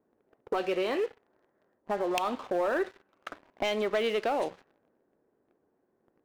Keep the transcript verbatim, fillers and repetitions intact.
plug it in, has a long cord, and you're ready to go.